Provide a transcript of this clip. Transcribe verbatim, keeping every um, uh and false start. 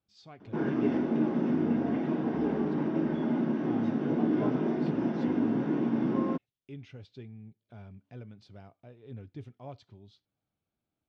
Interesting um, elements about uh, you know different articles